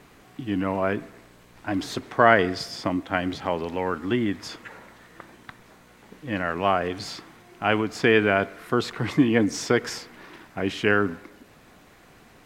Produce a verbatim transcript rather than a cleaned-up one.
You know, I, I'm surprised sometimes how the Lord leads in our lives. I would say that First Corinthians six, I shared